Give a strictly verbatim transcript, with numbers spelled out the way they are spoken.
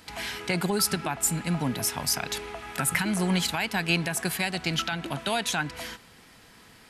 Der größte Batzen im Bundeshaushalt. Das kann so nicht weitergehen. Das gefährdet den Standort Deutschland.